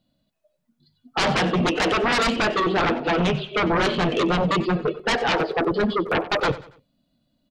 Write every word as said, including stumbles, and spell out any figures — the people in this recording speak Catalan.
Els certificats administratius electrònics produeixen idèntics efectes als escapats en suport paquet.